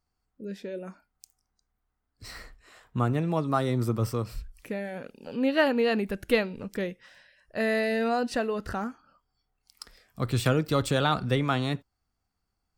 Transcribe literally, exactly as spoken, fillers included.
זו שאלה. מעניין מאוד מה יהיה עם זה בסוף. כן, נראה, נראה, נתעדכן, אוקיי. מה עוד שאלו אותך? אוקיי, שאלו אותי עוד שאלה די מעניינת.